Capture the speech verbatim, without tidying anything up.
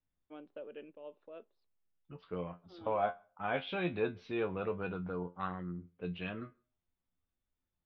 ones that would involve flips. That's cool. So I, I actually did see a little bit of the um the gym